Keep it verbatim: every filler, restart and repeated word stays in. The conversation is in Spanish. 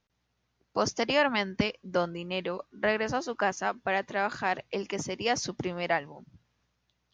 Posteriormente, Don Dinero regresó a su casa para trabajar el que sería su primer álbum.